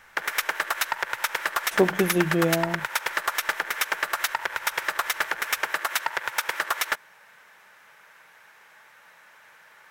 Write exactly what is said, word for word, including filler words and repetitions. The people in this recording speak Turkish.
Çok üzücü ya.